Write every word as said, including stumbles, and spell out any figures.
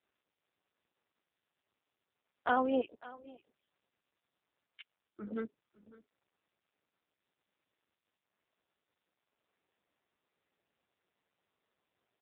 Ah oui, ah oui. Mhm.